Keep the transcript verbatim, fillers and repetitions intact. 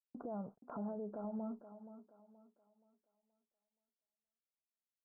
这样淘汰率高吗？高吗？高吗？高吗？高吗？